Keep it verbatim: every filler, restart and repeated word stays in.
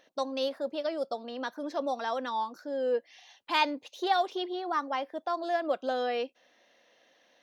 ตรงนี้คือพี่ก็อยู่ตรงนี้มาครึ่งชั่วโมงแล้วน้องคือแพลนเที่ยวที่พี่วางไว้คือต้องเลื่อนหมดเลย